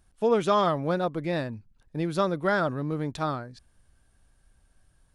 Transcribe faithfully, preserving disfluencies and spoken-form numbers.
Fuller's arm went up again, and he was on the ground removing ties.